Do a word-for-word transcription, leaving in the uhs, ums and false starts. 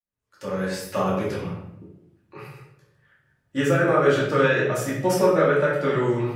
ktorá je stále prítomná. Je zaujímavé, že to je asi posledná veta, ktorú